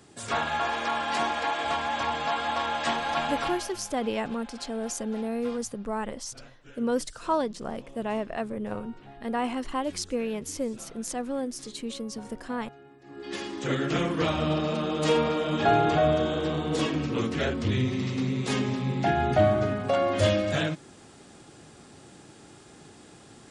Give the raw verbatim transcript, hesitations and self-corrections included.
The course of study at Monticello Seminary was the broadest, the most college-like that I have ever known, and I have had experience since in several institutions of the kind. Turn around, look at me. And